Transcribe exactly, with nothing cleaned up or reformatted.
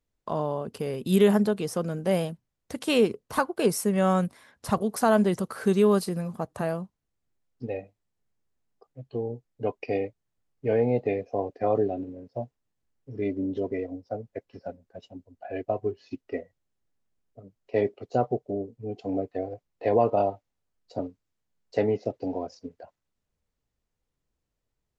어, 이렇게 일을 한 적이 있었는데, 특히 타국에 있으면 자국 사람들이 더 그리워지는 것 같아요. 네. 그래도 이렇게 여행에 대해서 대화를 나누면서 우리 민족의 영상 백두산을 다시 한번 밟아볼 수 있게 음, 계획도 짜보고 오늘 정말 대화, 대화가 참 재미있었던 것 같습니다.